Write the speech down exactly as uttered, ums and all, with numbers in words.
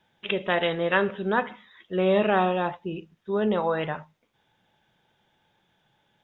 Hildiketaren erantzunak leherrarazi zuen egoera.